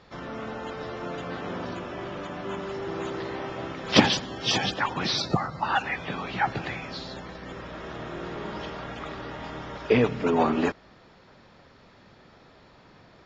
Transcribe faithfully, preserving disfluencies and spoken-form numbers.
Just, just a whisper, hallelujah, please. Everyone lift